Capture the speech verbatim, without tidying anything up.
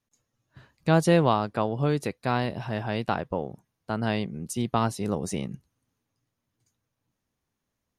家姐話舊墟直街係喺大埔，但係唔知巴士路線